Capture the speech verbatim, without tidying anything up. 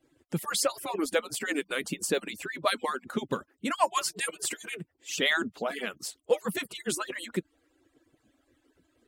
The first cell phone was demonstrated in nineteen seventy-three by Martin Cooper. You know what wasn't demonstrated? Shared plans. Over fifty years later, you could...